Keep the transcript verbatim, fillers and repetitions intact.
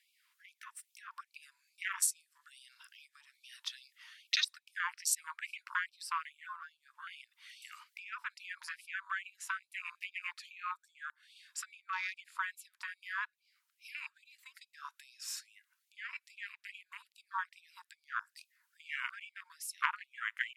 Então, porque é assim, eu imagine just the practice of making practice on a young mind. The other times, if you're writing something and being able to help you, some of my other friends have done that. You know, what do you think about this? You know, the other day, nothing like the other thing. You know, I know myself, and you're a great